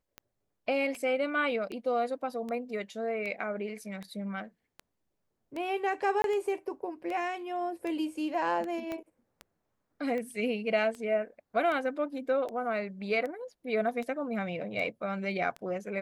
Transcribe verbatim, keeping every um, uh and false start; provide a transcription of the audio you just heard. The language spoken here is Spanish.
El seis de mayo y todo eso pasó un veintiocho de abril, si no estoy mal. Nena, acaba de ser tu cumpleaños. Felicidades. Sí, gracias. Bueno, hace poquito, bueno, el viernes fui a una fiesta con mis amigos y ahí fue donde ya pude celebrar.